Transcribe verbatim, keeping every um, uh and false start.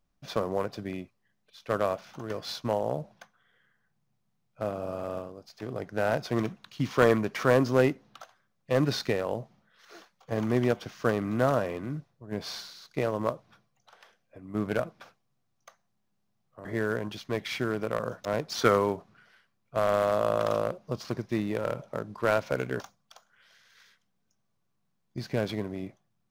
So I want it to be, to start off real small. Uh, let's do it like that. So I'm going to keyframe the translate and the scale, and maybe up to frame nine, we're going to scale them up and move it up over here and just make sure that our, all right, so uh, let's look at the uh, our graph editor. These guys are going to be